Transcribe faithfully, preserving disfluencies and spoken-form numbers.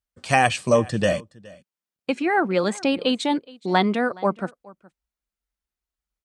cash flow today. If you're a real estate agent, lender, or professional